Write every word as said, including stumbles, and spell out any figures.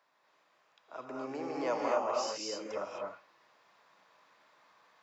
Обними меня, мама Света.